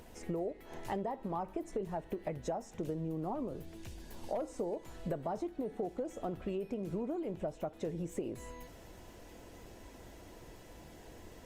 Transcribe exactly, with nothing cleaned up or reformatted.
slow, and that markets will have to adjust to the new normal. Also, the budget may focus on creating rural infrastructure, he says.